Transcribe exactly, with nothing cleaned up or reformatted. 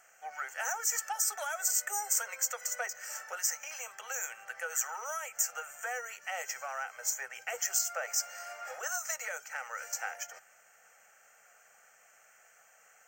roof. How is this possible? How is a school sending stuff to space? Well, it's a helium balloon that goes right to the very edge of our atmosphere, the edge of space, with a video camera attached.